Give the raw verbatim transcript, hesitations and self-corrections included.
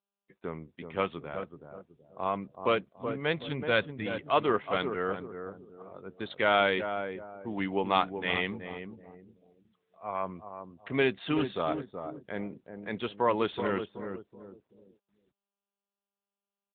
victim because of that. Um, but you mentioned that the other offender, uh, that this guy, who we will not name, um, committed suicide. And and just for our listeners,